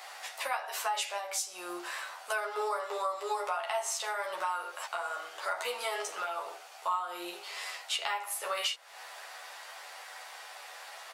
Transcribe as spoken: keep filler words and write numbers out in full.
Throughout the flashbacks, you learn more and more and more about Esther and about um, her opinions and about why she acts the way she